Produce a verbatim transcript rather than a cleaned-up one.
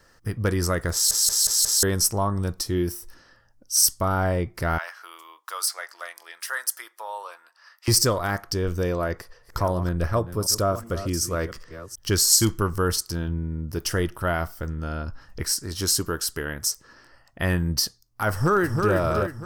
but he's like a experienced long in the tooth spy guy who goes to like Langley and trains people, and he's still active. They like call him in to help with stuff, but he's like just super versed in the tradecraft and the he's just super experienced. And I've heard, heard, uh, heard